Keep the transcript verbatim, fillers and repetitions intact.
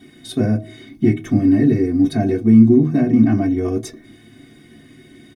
و یک تونل متعلق به این گروه در این عملیات